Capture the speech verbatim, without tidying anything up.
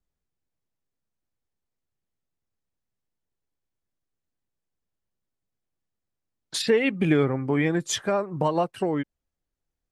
Şey biliyorum, bu yeni çıkan Balatro oyunu.